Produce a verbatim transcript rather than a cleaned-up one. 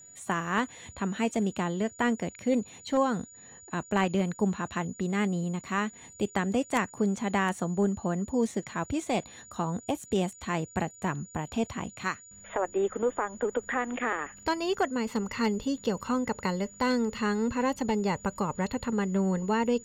ษาทำให้จะมีการเลือกตั้งเกิดขึ้นช่วงปลายเดือนกุมภาพันธ์ปีหน้านี้นะคะติดตามได้จากคุณชฎาสมบูรณ์ผลผู้สื่อข่าวพิเศษของ เอส บี เอส ไทยประจำประเทศไทยค่ะสวัสดีคุณผู้ฟังทุกทุกท่านค่ะตอนนี้กฎหมายสำคัญที่เกี่ยวข้องกับการเลือกตั้งทั้งพระราชบัญญัติประกอบรัฐธรรมนูญว่าด้วย